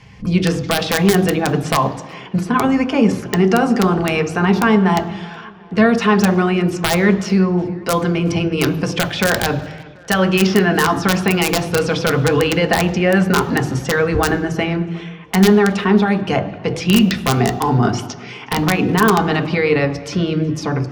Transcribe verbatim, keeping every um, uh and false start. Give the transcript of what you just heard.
you just brush your hands and you have it solved. And it's not really the case, and it does go in waves. And I find that there are times I'm really inspired to build and maintain the infrastructure of delegation and outsourcing. I guess those are sort of related ideas, not necessarily one and the same. And then there are times where I get fatigued from it almost. And right now I'm in a period of team sort of